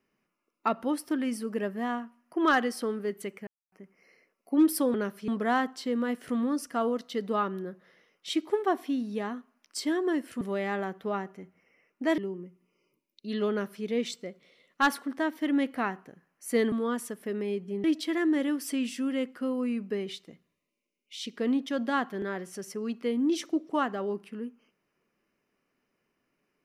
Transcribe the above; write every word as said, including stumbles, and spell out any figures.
Apostolul îi zugrăvea cum are să o învețe carte, cum să o îmbrace mai frumos ca orice doamnă și cum va fi ea cea mai frumoasă la toate, dar lume. Ilona, firește, asculta fermecată, senmoasă femeie din îi cerea mereu să-i jure că o iubește și că niciodată n-are să se uite nici cu coada ochiului